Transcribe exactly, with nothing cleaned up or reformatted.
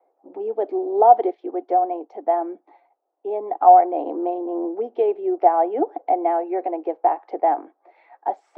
we would love it if you would donate to them in our name, meaning we gave you value and now you're going to give back to them. A